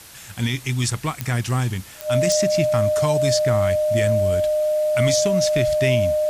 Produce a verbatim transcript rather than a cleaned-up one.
and it, it was a black guy driving, and this City fan called this guy the N-word. And my son's fifteen,